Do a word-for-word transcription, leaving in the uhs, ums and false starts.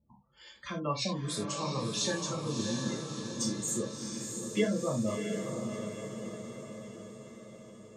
看到上主所创造的山川和林野景色。第二段呢，